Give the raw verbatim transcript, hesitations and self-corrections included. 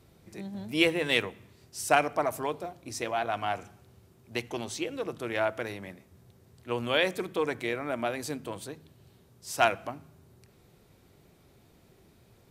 Uh-huh. diez de enero, zarpa la flota y se va a la mar, desconociendo la autoridad de Pérez Jiménez. Los nueve destructores que eran la mar en ese entonces, zarpan,